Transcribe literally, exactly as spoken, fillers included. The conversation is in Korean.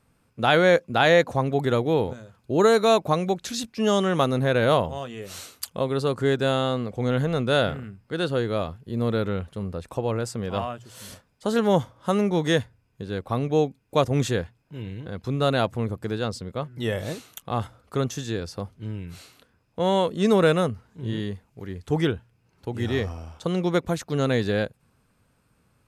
나의 나의 광복이라고 네. 올해가 광복 칠십 주년을 맞는 해래요. 어, 예. 어 그래서 그에 대한 공연을 했는데 음. 그때 저희가 이 노래를 좀 다시 커버를 했습니다. 아, 좋습니다. 사실 뭐 한국이 이제 광복과 동시에 음. 예, 분단의 아픔을 겪게 되지 않습니까? 예. 아 그런 취지에서 음. 어 이 노래는 음. 이 우리 독일 독일이 야. 천구백팔십구 년에 이제